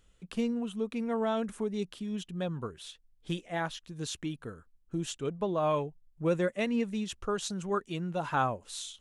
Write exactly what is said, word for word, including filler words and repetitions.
The king was looking around for the accused members. He asked the speaker, who stood below, whether any of these persons were in the house.